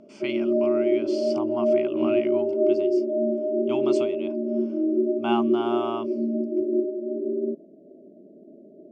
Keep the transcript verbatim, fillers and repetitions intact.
fel, bara du gör samma fel varje gång. Precis. Jo, men så är det. Men... Uh...